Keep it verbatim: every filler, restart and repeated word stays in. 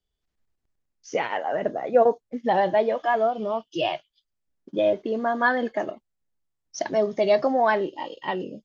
O sea, la verdad, yo, la verdad, yo calor no quiero. Ya estoy mamá del calor. O sea, me gustaría como al, al, al,